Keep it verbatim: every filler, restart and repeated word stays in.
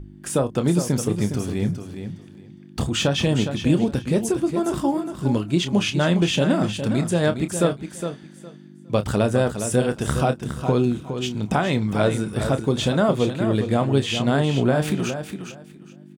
קסר, תמיד עושים סרטים טובים. תחושה שהם הגבירו את הקצב בזמן האחרון? זה מרגיש כמו שניים בשנה. תמיד זה היה פיקסאר. בהתחלה זה היה סרט אחד כל שנתיים, ואז אחד כל שנה, אבל כאילו לגמרי שניים, אולי אפילו